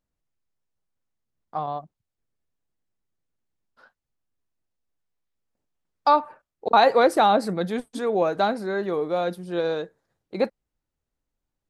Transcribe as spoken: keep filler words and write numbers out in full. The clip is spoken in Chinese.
哦哦，我还我还想到什么，就是我当时有一个就是。一个。